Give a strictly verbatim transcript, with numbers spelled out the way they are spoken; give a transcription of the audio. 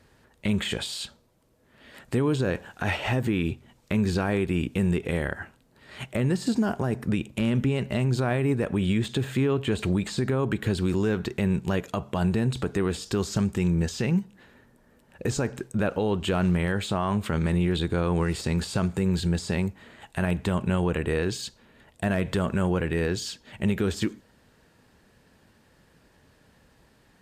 anxious. There was a, a heavy anxiety in the air. And this is not like the ambient anxiety that we used to feel just weeks ago because we lived in like abundance, but there was still something missing. It's like that old John Mayer song from many years ago where he sings, "Something's missing and I don't know what it is, and I don't know what it is." And he goes through